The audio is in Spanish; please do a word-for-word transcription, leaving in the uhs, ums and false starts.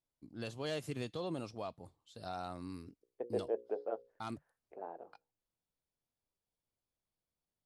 Les voy a decir de todo menos guapo. O sea, mm, no. Am- Claro.